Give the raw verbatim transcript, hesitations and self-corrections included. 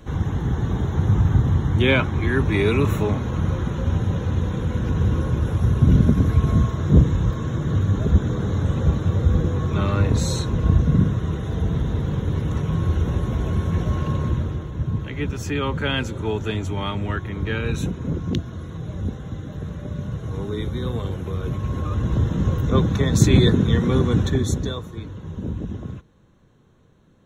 Yeah, you're beautiful. Nice. I get to see all kinds of cool things while I'm working, guys. We'll leave you alone, bud. Oh, can't see you. You're moving too stealthy.